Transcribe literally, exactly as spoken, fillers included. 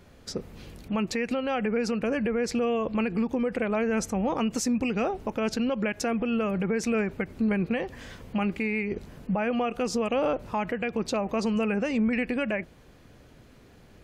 మన చేతిలోనే ఆ డివైస్ ఉంటుంది. డివైస్లో మన గ్లూకోమీటర్ ఎలా చేస్తామో అంత సింపుల్గా ఒక చిన్న బ్లడ్ శాంపిల్ డివైస్లో పెట్టిన వెంటనే మనకి బయోమార్కర్స్ ద్వారా హార్ట్ అటాక్ వచ్చే అవకాశం ఉందా లేదా ఇమ్మీడియట్గా డయాగ్